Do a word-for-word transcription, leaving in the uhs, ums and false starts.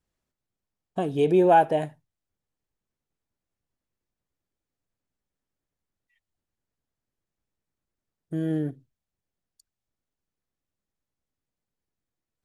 हाँ, ये भी बात है। हम्म।